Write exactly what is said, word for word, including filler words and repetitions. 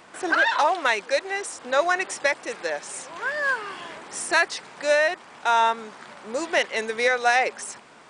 Oh my goodness, no one expected this. Such good um, movement in the rear legs.